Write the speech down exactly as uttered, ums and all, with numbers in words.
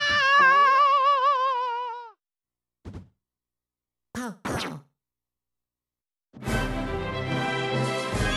Pow, pow.